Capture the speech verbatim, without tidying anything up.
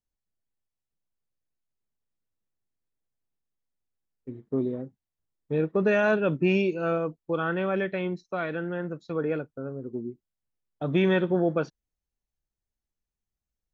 बिल्कुल यार। मेरे को तो यार अभी अ, पुराने वाले टाइम्स तो आयरन मैन सबसे बढ़िया लगता था मेरे को भी। अभी मेरे को वो पसंद।